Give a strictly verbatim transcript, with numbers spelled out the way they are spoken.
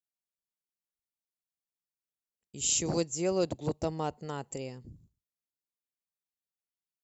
из чего делают глутамат натрия